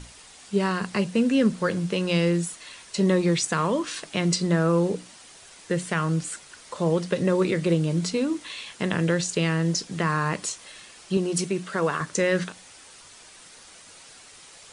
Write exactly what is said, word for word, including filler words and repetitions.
Yeah, I think the important thing is to know yourself and to know, this sounds cold, but know what you're getting into and understand that you need to be proactive